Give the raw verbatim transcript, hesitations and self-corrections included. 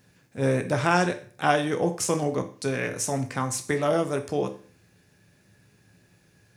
Det här är ju också något som kan spilla över på